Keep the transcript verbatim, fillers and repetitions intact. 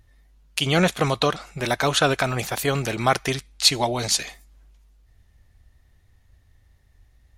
Quiñones promotor de la causa de canonización del mártir chihuahuense.